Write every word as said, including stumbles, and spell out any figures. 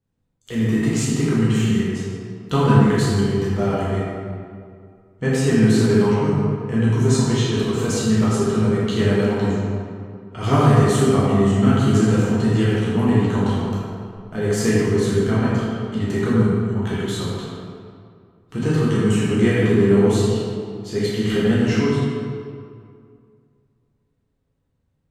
Elle était excitée comme une fillette, tant d'années que ça ne lui était pas arrivé. Même si elle le savait dangereux, elle ne pouvait s'empêcher d'être fascinée par cet homme avec qui elle avait rendez-vous. Rares étaient ceux parmi les humains qui osaient affronter directement les lycanthropes. Alexei pouvait se le permettre, il était comme eux, en quelque sorte. Peut-être que M. Bruguière était des leurs aussi, ça expliquerait bien des choses.